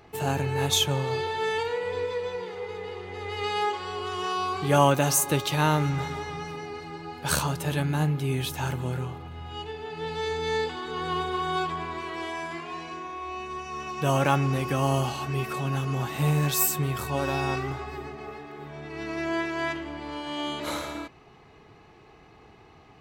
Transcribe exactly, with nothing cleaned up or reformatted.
فر نشو یا دست کم به خاطر من دیرتر برو. دارم نگاه میکنم و هرس میخورم،